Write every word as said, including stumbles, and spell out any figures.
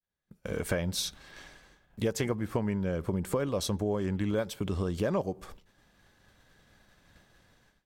øh, fans. Jeg tænker vi på, min, på mine forældre, som bor i en lille landsby, der hedder Janderup.